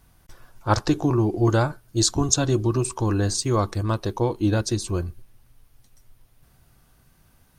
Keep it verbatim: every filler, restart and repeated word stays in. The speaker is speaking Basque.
Artikulu hura hizkuntzari buruzko lezioak emateko idatzi zuen.